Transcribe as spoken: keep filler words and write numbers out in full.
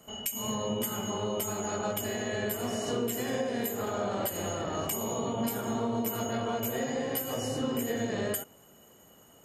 Om Namo Bhagavate Vasudevaya. Om Namo Bhagavate Vasudevaya.